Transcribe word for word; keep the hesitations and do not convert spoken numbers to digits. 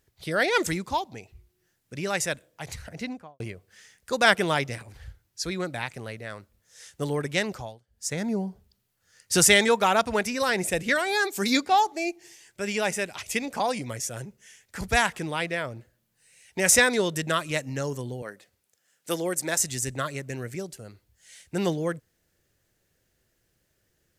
Here I am, for you called me. But Eli said, I, I didn't call you. Go back and lie down. So he went back and lay down. The Lord again called, Samuel. So Samuel got up and went to Eli, and he said, here I am, for you called me. But Eli said, I didn't call you, my son. Go back and lie down. Now Samuel did not yet know the Lord. The Lord's messages had not yet been revealed to him. Then the Lord